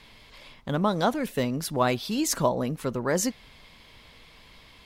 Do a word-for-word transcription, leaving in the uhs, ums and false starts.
And among other things, why he's calling for the resignation